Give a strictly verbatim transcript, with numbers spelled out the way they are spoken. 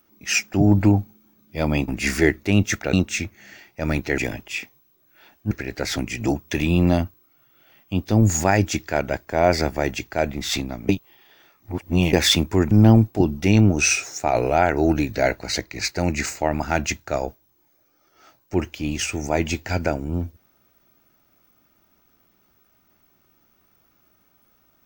estudo, é uma divertente para a gente, é uma interdiante. Interpretação de doutrina. Então vai de cada casa, vai de cada ensinamento. E assim, por não podemos falar ou lidar com essa questão de forma radical, porque isso vai de cada um.